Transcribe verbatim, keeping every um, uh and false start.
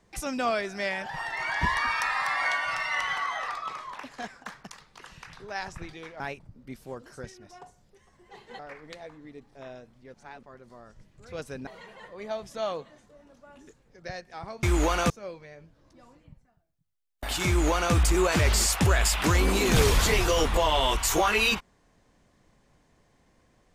some noise, man. Lastly, dude, night before Christmas. All right, we're gonna have you read it, uh, your title part of our. Twas a night. We hope so. That I hope you one oh so, man. Q one oh two and Express bring you Jingle Ball twenty.